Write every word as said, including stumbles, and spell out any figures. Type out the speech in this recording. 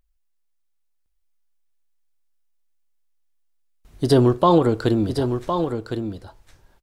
이제 물방울을 그립니다. 이제 물방울을 그립니다.